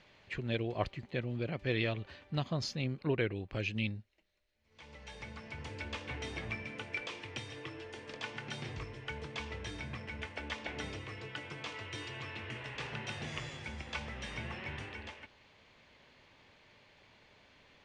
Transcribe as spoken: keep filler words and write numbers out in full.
Չուներու արդյունքներուն վերաբերյալ նախանցնիմ լուրերու բաժնին։